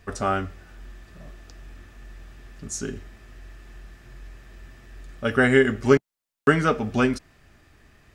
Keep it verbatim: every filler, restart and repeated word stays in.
more time. Let's see. Like right here, it blink, brings up a blank